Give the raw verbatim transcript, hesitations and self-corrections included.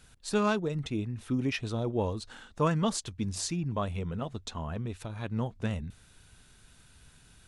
So I went in, foolish as I was, though I must have been seen by him another time if I had not then.